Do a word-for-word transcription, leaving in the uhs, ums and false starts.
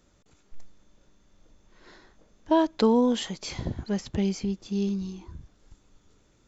продолжить воспроизведение